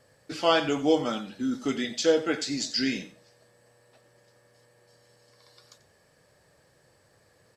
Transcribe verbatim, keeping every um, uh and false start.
to find a woman who could interpret his dream.